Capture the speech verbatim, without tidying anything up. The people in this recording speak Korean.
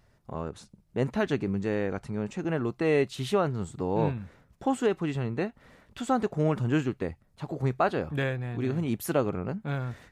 어, 멘탈적인 문제 같은 경우는 최근에 롯데 지시환 선수도 음. 포수의 포지션인데 투수한테 공을 던져줄 때 자꾸 공이 빠져요. 네네, 우리가 흔히 입스라 그러는. 네.